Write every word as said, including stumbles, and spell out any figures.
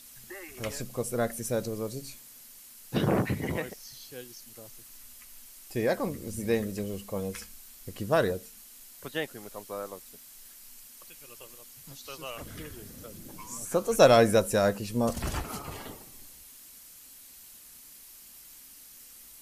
Teraz szybko z reakcji sobie trzeba zobaczyć. Siedzi z brasy. Ty, jak on z ideą widział, że już koniec? Jaki wariat. Podziękuj mu tam za elokcję. Ty fioletowy, no to za... Co to za realizacja? Jakiś ma...